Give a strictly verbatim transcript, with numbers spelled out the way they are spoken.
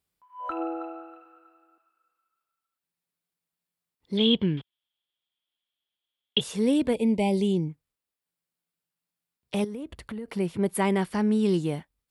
Leben. Ich lebe in Berlin. Er lebt glücklich mit seiner Familie.